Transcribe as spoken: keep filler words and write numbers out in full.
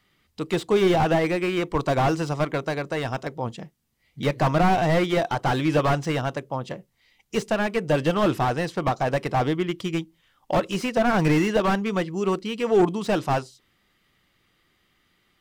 تو کس کو یہ یاد آئے گا کہ یہ پرتگال سے سفر کرتا کرتا یہاں تک پہنچا ہے, یا کمرہ ہے یہ اطالوی زبان سے یہاں تک پہنچا ہے. اس طرح کے درجنوں الفاظ ہیں, اس پہ باقاعدہ کتابیں بھی لکھی گئیں. اور اسی طرح انگریزی زبان بھی مجبور ہوتی ہے کہ وہ اردو سے الفاظ